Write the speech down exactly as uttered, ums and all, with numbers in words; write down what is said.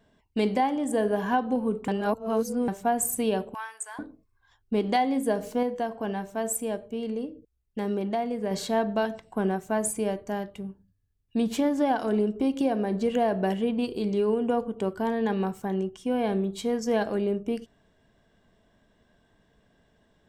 Medali za dhahabu hutolewa kwa nafasi ya kwanza, medali za fedha kwa nafasi ya pili na medali za shaba kwa nafasi ya tatu. Michezo ya Olimpiki ya majira ya baridi iliundwa kutokana na mafanikio ya michezo ya Olimpiki